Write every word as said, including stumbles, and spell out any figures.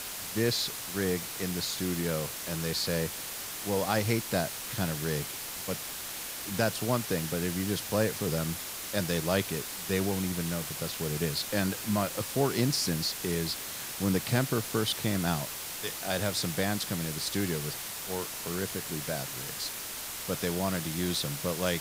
this rig in the studio and they say, well, I hate that kind of rig, but that's one thing. But if you just play it for them and they like it, they won't even know that that's what it is. And my, for instance, is when the Kemper first came out, I'd have some bands coming to the studio with hor- horrifically bad rigs, but they wanted to use them. But like